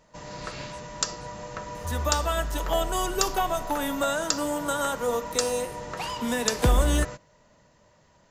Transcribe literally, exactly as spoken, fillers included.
मेरे